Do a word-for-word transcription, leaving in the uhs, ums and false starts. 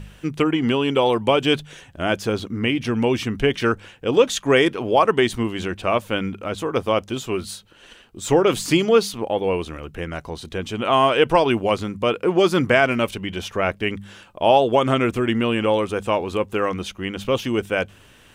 thirty million dollars budget. That says major motion picture. It looks great. Water-based movies are tough, and I sort of thought this was sort of seamless, although I wasn't really paying that close attention. Uh, it probably wasn't, but it wasn't bad enough to be distracting. All one hundred thirty million dollars I thought was up there on the screen, especially with that